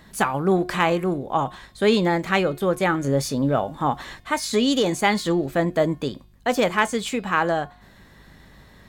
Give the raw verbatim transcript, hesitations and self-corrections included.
找路开路哦，所以呢他有做这样子的形容哦，他十一点三十五分登顶，而且他是去爬了